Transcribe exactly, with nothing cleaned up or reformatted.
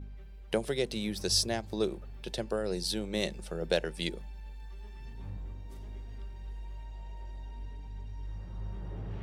Don't forget to use the snap loop to temporarily zoom in for a better view.